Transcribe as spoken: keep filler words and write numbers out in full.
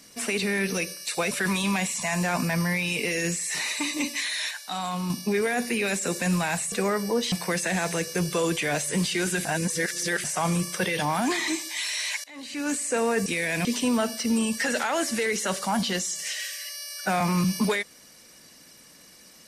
Played her like twice. For me, my standout memory is um, we were at the U S Open last. Adorable. Of course, I had like the bow dress, and she was a fan. Surf Surf saw me put it on, and she was so dear. And she came up to me because I was very self-conscious. Um, where